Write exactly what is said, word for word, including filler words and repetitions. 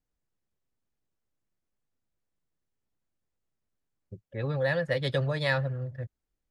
Kiểu nguyên một đám nó sẽ chơi chung với nhau xong